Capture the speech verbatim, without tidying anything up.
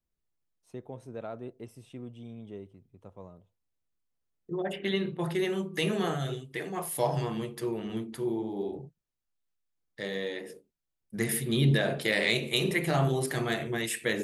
ser considerado esse estilo de indie aí que, que tá falando? Eu acho que ele, porque ele não tem uma, não tem uma forma muito, muito definida, que é en- entre aquela música mais, mais, pes-